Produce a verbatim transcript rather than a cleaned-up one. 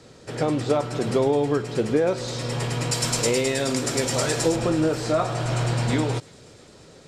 Comes up to go over to this, and if I open this up, you'll